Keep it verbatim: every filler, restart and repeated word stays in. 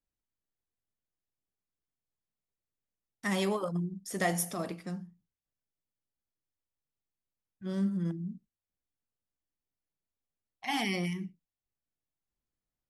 Ah, eu amo cidade histórica. Uhum. É,